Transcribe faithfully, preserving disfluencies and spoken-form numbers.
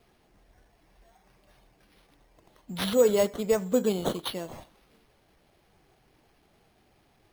Джой, я тебя выгоню сейчас.